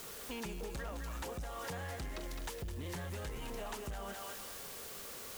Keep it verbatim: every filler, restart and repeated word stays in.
Nini kublock utaona ninavyoringa utaona